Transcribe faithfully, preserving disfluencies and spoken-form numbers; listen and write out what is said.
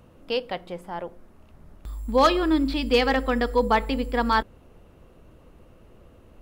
Cake cut చేశారు. OU నుంచి దేవరకొండకు బట్టి విక్రమార్క